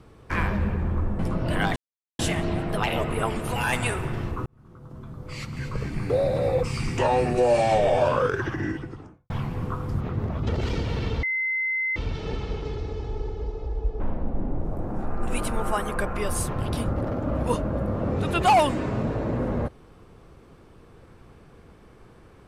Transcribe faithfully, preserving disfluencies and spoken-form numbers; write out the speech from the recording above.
Короче, давай убьем Ваню. Давай. Видимо, Ваня капец, прикинь. О, да-да-да он!